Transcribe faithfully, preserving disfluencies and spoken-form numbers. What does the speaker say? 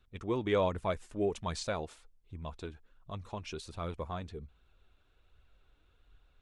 "It will be odd if I thwart myself," he muttered, unconscious that I was behind him.